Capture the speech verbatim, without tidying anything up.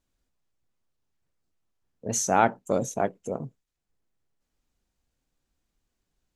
Exacto, exacto.